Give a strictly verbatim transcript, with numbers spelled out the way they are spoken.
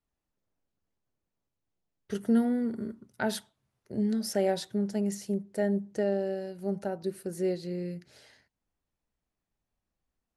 Porque não acho não sei, acho que não tenho assim tanta vontade de o fazer, eh,